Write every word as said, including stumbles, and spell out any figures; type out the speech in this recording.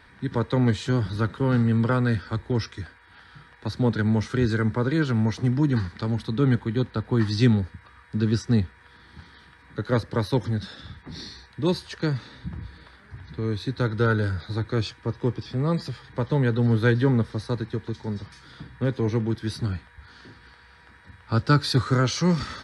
И потом еще закроем мембраной окошки. Посмотрим, может фрезером подрежем, может не будем, потому что домик уйдет такой в зиму, до весны. Как раз просохнет досочка, то есть и так далее. Заказчик подкопит финансов. Потом, я думаю, зайдем на фасад и теплый контур. Но это уже будет весной. А так все хорошо.